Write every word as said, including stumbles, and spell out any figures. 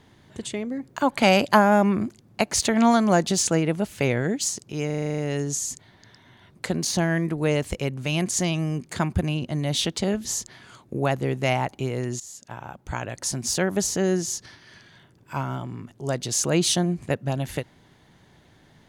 the chamber? Okay. Um, external and legislative affairs is concerned with advancing company initiatives, whether that is uh, products and services, um, legislation that benefit